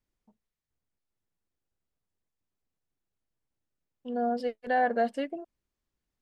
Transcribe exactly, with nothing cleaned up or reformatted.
No sé, la verdad estoy como